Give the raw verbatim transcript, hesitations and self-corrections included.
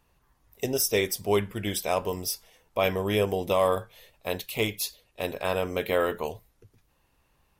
In the States, Boyd produced albums by Maria Muldaur and Kate and Anna McGarrigle.